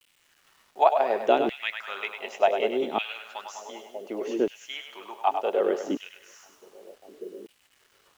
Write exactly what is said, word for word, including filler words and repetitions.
What I have done with my colleague is like any other constituency to look after the residents.